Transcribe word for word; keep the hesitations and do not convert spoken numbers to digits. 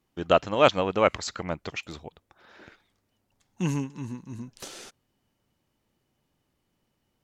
віддати належне, але давай про Сакраменто трошки згодом. Угу, угу, угу.